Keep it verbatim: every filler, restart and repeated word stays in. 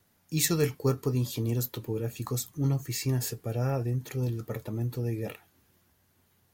Hizo del Cuerpo de Ingenieros Topográficos una oficina separada dentro del Departamento de Guerra.